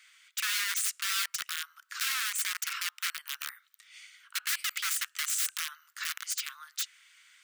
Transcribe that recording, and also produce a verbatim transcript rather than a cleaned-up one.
to respond um, cause and to help one another. A bigger piece of this um, kindness challenge